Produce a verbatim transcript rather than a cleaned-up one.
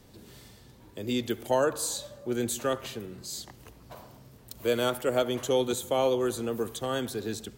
And he departs with instructions. Then, after having told his followers a number of times that his